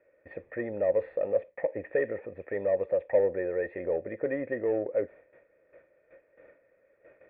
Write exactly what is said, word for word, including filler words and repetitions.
Supreme Novice, and that's pro he's favourite for the Supreme Novice. That's probably the race he'll go, but he could easily go out